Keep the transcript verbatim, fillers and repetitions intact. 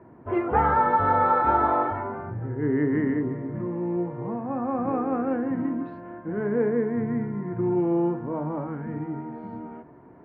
to run. Edelweiss, Edelweiss.